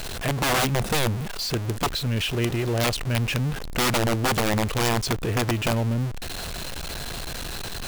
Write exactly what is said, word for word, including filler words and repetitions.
"And the right thing," said the vixenish lady last mentioned, darting a withering glance at the heavy gentleman.